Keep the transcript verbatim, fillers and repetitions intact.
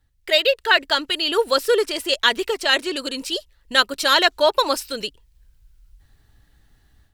Credit card కంపెనీలు వసూలు చేసే అధిక ఛార్జీలు గురించి నాకు చాలా కోపమొస్తుంది.